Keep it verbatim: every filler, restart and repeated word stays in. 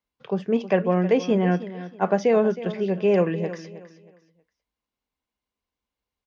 kus Mihkel polnud esinenud, aga see osutus liiga keeruliseks.